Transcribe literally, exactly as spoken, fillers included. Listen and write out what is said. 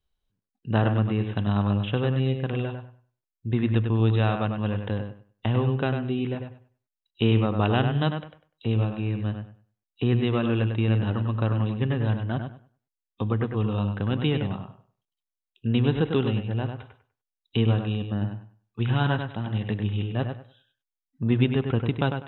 ධර්ම දේශනාවල් ශ්‍රවණය කරලා විවිධ පූජාවන් වලට ඇහුම්කන් දීලා ඒවා බලන්නත් ඒ වගේම ඒ දේවල් වල තියෙන ධර්ම කරුණු ඉගෙන ගන්නත් ඔබට පුළුවන්කම තියෙනවා. නිවස තුල ඉඳලත් ඒ වගේම විහාරස්ථානයට ගිහිල්ලත් විවිධ ප්‍රතිපත්ති